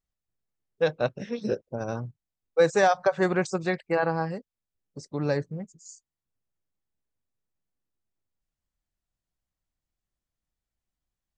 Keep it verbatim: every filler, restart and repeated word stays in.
हाँ। वैसे आपका फेवरेट सब्जेक्ट क्या रहा है स्कूल लाइफ में?